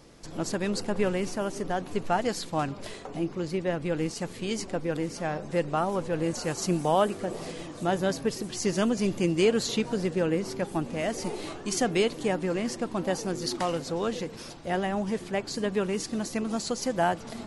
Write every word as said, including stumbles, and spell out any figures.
Nós sabemos que a violência ela se dá de várias formas, né? Inclusive a violência física, a violência verbal, a violência simbólica, mas nós precisamos entender os tipos de violência que acontecem e saber que a violência que acontece nas escolas hoje, ela é um reflexo da violência que nós temos na sociedade.